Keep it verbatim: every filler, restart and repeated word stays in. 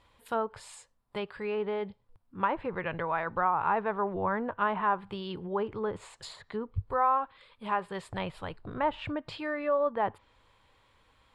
folks, they created my favorite underwire bra I've ever worn. I have the weightless scoop bra. It has this nice like mesh material that's